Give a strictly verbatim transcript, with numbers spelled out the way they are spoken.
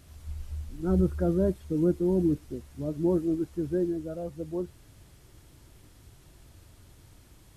Надо сказать, что в этой области возможны достижения гораздо большие.